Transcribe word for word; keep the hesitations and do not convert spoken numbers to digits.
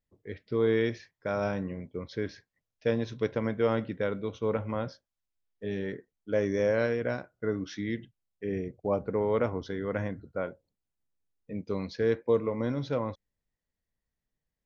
Esto es cada año. Entonces, este año supuestamente van a quitar dos horas más. Eh, la idea era reducir eh, cuatro horas o seis horas en total. Entonces, por lo menos se avanzó.